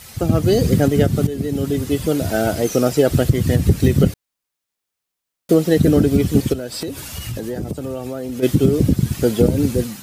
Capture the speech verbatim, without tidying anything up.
হবে এখান থেকে আপনাদের যে নোটিফিকেশন আইকন আছে আপনাকে এখানে ক্লিক করতে হবে। একটি নোটিফিকেশন চলে আসছে যে Hasanur Rahman invite to join